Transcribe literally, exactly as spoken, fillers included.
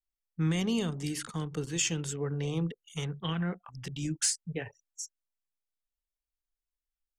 Many of these compositions were named in honor of the Duke's guests.